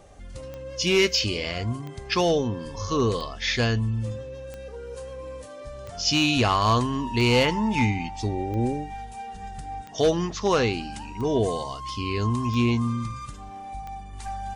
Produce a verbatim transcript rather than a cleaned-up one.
阶前众鹤深。夕阳连雨足，空翠落庭阴。